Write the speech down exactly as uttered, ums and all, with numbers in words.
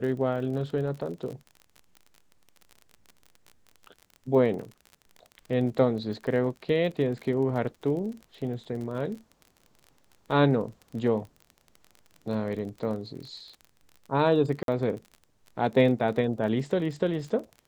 pero igual no suena tanto. Bueno, entonces creo que tienes que dibujar tú, si no estoy mal. Ah, no, yo. A ver, entonces. Ah, ya sé qué va a hacer. Atenta, atenta. ¿Listo, listo, listo?